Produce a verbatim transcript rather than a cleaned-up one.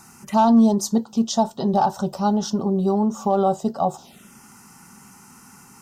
Mauretaniens Mitgliedschaft in der Afrikanischen Union vorläufig aufgegeben.